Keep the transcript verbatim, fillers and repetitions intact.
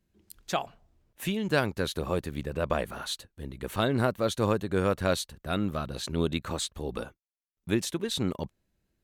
Ciao. Vielen Dank, dass du heute wieder dabei warst. Wenn dir gefallen hat, was du heute gehört hast, dann war das nur die Kostprobe. Willst du wissen, ob